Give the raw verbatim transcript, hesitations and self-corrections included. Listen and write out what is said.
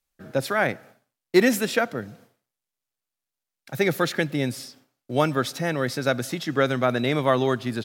That's right. It is the shepherd. I think of First Corinthians one verse ten where he says, I beseech you, brethren, by the name of our Lord Jesus